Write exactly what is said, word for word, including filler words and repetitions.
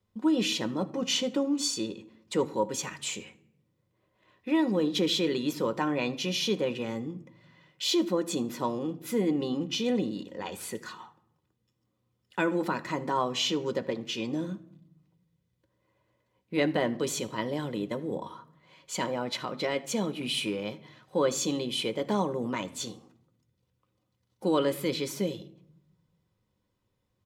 为什么不吃东西就活不下去？认为这是理所当然之事的人，是否仅从自明之理来思考，而无法看到事物的本质呢？原本不喜欢料理的我，想要朝着教育学或心理学的道路迈进。过了四十岁，